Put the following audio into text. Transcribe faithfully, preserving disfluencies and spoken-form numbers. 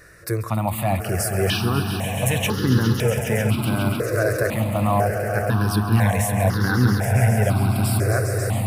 hanem a felkészülésről. Azért sok minden történt veletek ebben a, hát nevezzük nyári szünetben, nem mennyire volt a szünet.